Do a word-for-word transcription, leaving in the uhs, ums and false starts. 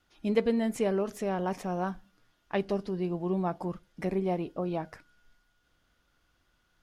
Independentzia lortzea latza da, aitortu digu Burumakur gerrillari ohiak.